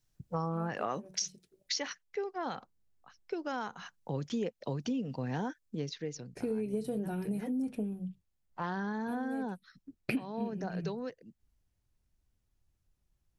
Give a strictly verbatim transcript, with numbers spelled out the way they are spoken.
아, 아, 혹시, 혹시 학교가, 학교가 어디, 어디인 거야? 예술의 그 전당에 있는 예전 나안의 학교는? 한예종, 한예종. 아, 어, 나 너무,